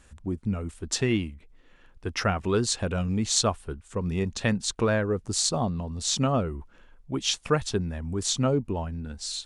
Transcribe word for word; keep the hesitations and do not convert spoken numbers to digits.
with no fatigue. The travellers had only suffered from the intense glare of the sun on the snow, which threatened them with snow blindness.